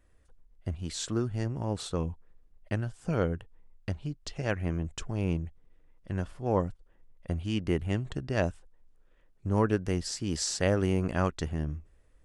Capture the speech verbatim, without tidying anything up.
And he slew him also, and a third, and he tare him in twain, and a fourth, and he did him to death. Nor did they cease sallying out to him.